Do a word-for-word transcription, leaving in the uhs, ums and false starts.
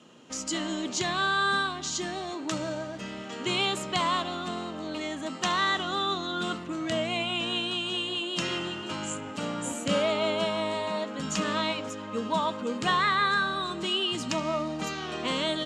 To Joshua, this battle is a battle of praise. Seven times you'll walk around